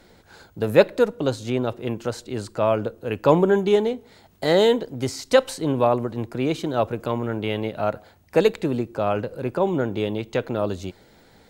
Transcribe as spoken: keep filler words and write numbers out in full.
The vector plus gene of interest is called recombinant D N A, and the steps involved in creation of recombinant D N A are collectively called recombinant D N A technology.